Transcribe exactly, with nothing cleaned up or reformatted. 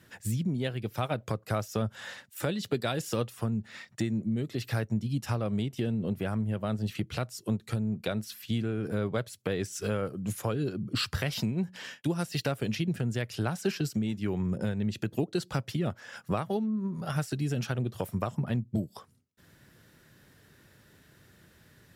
siebenjährige Fahrradpodcaster, völlig begeistert von den Möglichkeiten digitaler Medien und wir haben hier wahnsinnig viel Platz und können ganz viel äh, Webspace äh, voll sprechen. Du hast dich dafür entschieden für ein sehr klassisches Medium, äh, nämlich bedrucktes Papier. Warum hast du diese Entscheidung getroffen? Warum ein Buch?